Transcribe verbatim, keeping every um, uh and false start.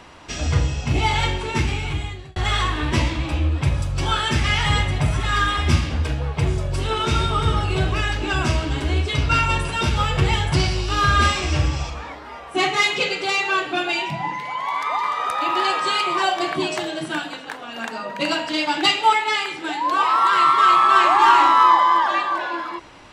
Big up J-Man. Make more nice, man. Nice, nice, nice, nice, nice.